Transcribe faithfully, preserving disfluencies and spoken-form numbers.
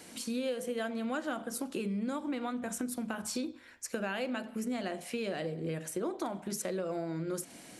Puis euh, ces derniers mois, j'ai l'impression qu'énormément de personnes sont parties. Parce que pareil, ma cousine, elle a fait, elle est restée longtemps en plus, elle en Australie.